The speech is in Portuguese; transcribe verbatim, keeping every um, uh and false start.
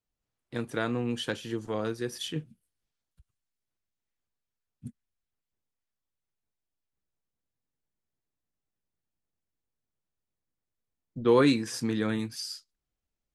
entrar num chat de voz e assistir. Dois milhões.